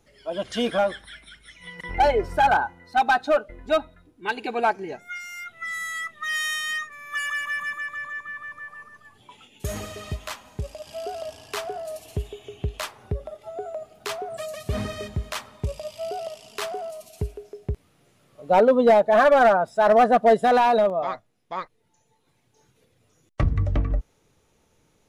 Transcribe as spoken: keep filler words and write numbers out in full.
अच्छा ठीक है। ए साला सब बात छोड़, जो मालिक के बुला के लिया। गालू भैया कहाँ बारा? सरवा से पैसा लायल हवा।